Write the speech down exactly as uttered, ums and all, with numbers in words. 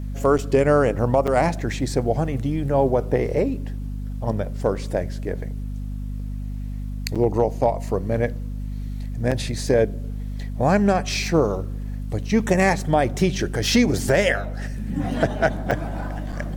First dinner, and her mother asked her, she said, well, honey, do you know what they ate on that first Thanksgiving? The little girl thought for a minute, and then she said, well, I'm not sure, but you can ask my teacher because she was there.